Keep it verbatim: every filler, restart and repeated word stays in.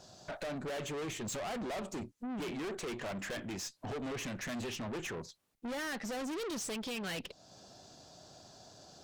on graduation. So I'd love to mm. get your take on tra- this whole notion of transitional rituals. Yeah, because I was even just thinking, like,